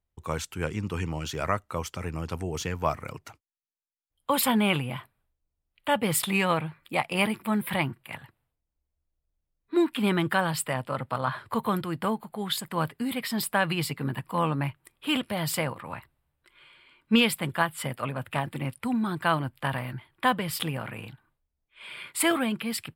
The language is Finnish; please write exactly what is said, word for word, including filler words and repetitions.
julkaistuja intohimoisia rakkaustarinoita vuosien varrelta. Osa neljä. Tabes Lior ja Erik von Frenkel. Munkkiniemen kalastajatorpalla kokoontui toukokuussa tuhatyhdeksänsataaviisikymmentäkolme hilpeä seurue. Miesten katseet olivat kääntyneet tummaan kaunottareen Tabes Lioriin. Seurueen keskipaikka